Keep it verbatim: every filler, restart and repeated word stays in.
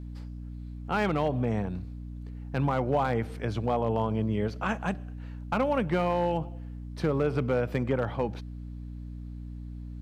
I am an old man, and my wife is well along in years. I, I, I don't want to go to Elizabeth and get her hopes